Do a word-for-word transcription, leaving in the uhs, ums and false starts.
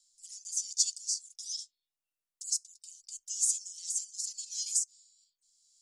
Grandes chicos, ¿por qué? Pues porque lo que dicen y hacen los animales